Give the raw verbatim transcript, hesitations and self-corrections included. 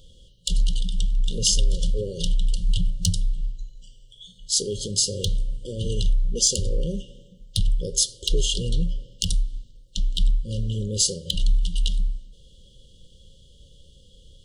missing it away. So we can say a missing array. Let's push in a new missing array.